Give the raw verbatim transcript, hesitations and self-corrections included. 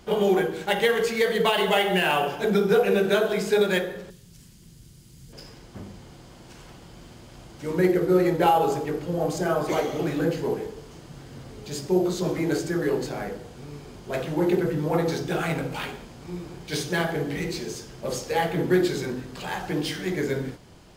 promoted. I guarantee everybody right now in the, in the Dudley Center that you'll make a million dollars if your poem sounds like Willie Lynch wrote it. Just focus on being a stereotype. Like you wake up every morning just dying to bite. Just snapping pictures of stacking riches and clapping triggers and